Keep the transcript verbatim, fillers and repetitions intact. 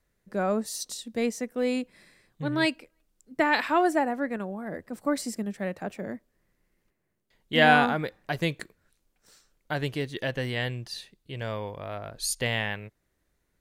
ghost, basically. When, mm-hmm. like, that, how is that ever going to work? Of course he's going to try to touch her. Yeah, you know? I mean, I think, I think it, at the end, you know, uh, Stan